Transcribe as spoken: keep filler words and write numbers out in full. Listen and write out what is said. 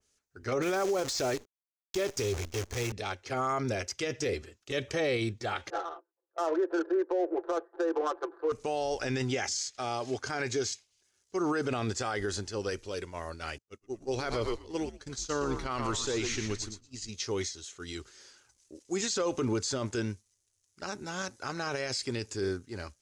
or go to that website, get david get paid dot com. That's get david get paid dot com. Uh, we'll get to the people. We'll touch stable on some football. And then, yes, uh, we'll kind of just put a ribbon on the Tigers until they play tomorrow night. But we'll have a little concerned conversation with some easy choices for you. We just opened with something. Not, not. I'm not asking it to, you know,